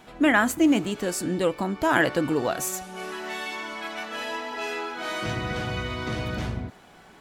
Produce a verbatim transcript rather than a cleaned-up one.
me rastin e ditës ndërkombëtare të gruas.